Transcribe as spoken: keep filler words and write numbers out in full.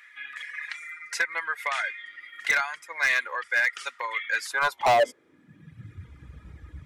Tip number five. Get onto land or back in the boat as soon as possible.